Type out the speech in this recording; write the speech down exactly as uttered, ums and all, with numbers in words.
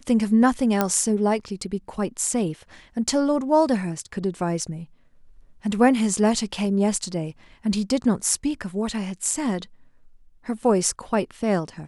think of nothing else so likely to be quite safe until Lord Walderhurst could advise me. And when his letter came yesterday, and he did not speak of what I had said—" Her voice quite failed her.